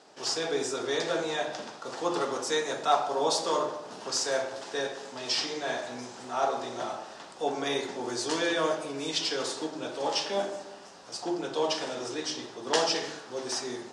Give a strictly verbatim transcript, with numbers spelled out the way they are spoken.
Posebej zavedanje, kako dragocen je ta prostor, ko se te manjšine in narodi na obmejih povezujejo in iščejo skupne točke, skupne točke na različnih področjih, bodi si